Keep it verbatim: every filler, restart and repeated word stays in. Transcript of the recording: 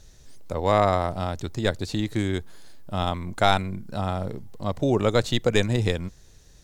แต่ว่าจุดที่อยากจะชี้คือการพูดแล้วก็ชี้ประเด็นให้เห็น